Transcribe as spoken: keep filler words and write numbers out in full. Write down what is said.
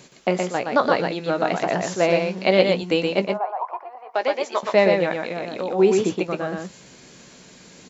as like not like meme, but it's like a slang and then in thing, and, and but then it's not fair when you're, you're, you're always hating on us.